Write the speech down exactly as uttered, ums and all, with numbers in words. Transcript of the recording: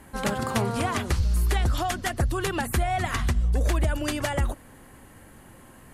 dot com. Yeah, stakeholder tatuli masela ukudia muibala